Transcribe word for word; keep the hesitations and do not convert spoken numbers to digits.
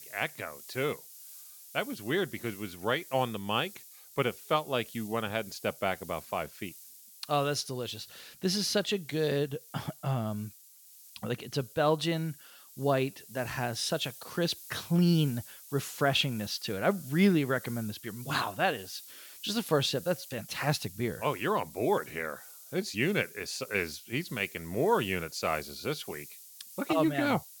echo, too. That was weird because it was right on the mic, but it felt like you went ahead and stepped back about five feet. Oh, that's delicious. This is such a good, um, like it's a Belgian white that has such a crisp, clean refreshingness to it. I really recommend this beer. Wow, that is just the first sip. That's fantastic beer. Oh, you're on board here. This unit is, is he's making more unit sizes this week. Look at oh, you man. go.